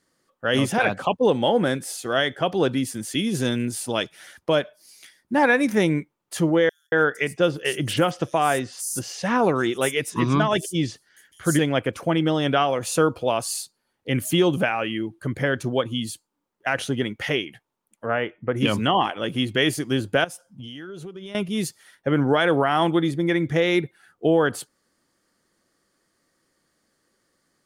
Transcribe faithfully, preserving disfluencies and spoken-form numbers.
right? No, he's had bad. a couple of moments, right? A couple of decent seasons, like, but not anything to where it does it justifies the salary. Like it's mm-hmm. it's not like he's producing like a twenty million dollars surplus in field value compared to what he's actually getting paid, right? But he's yeah. not. Like he's basically his best years with the Yankees have been right around what he's been getting paid, or it's